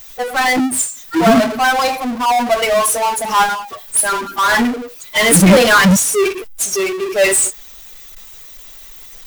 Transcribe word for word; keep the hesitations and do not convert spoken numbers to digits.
the friends who are like far away from home, but they also want to have some fun. And it's really not just to do because